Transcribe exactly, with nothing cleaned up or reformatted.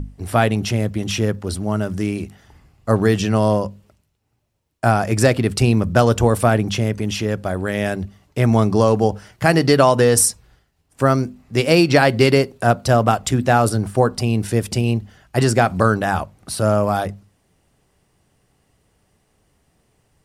Fighting Championship, was one of the original uh, executive team of Bellator Fighting Championship. I ran M one Global. Kind of did all this from the age I did it up till about two thousand fourteen, fifteen. I just got burned out. So I